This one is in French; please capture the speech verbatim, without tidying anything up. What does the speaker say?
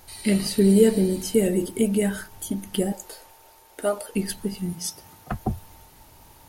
Elle se lia d'amitié avec Edgar Tytgat, peintre expressionniste.